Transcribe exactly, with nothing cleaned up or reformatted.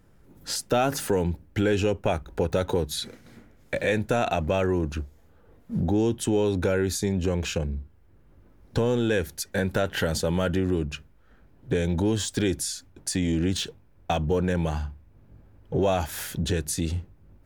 Start from Pleasure Park, Port Harcourt, enter Aba Road, go towards Garrison Junction, turn left, enter Transamadi Road, then go straight till you reach Abonema, Wharf Jetty.